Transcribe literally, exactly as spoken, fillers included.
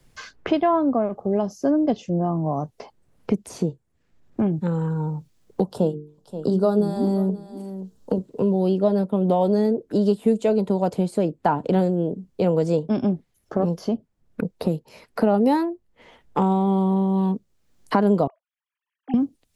필요한 걸 골라 쓰는 게 중요한 것 같아. 그치. 응. 아, 오케이. 응? 이거는, 음, 뭐, 이거는 그럼 너는 이게 교육적인 도구가 될 수 있다. 이런, 이런 거지? 응, 응. 응, 그렇지. 오케이. 그러면, 어, 다른 거. 응?